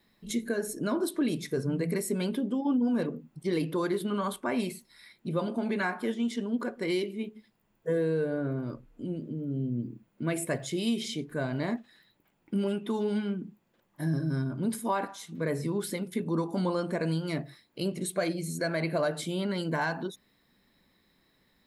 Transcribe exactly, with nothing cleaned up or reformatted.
não das políticas, um decrescimento do número de eleitores no nosso país. E vamos combinar que a gente nunca teve uh, um, um, uma estatística, né, muito, uh, muito forte. O Brasil sempre figurou como lanterninha entre os países da América Latina em dados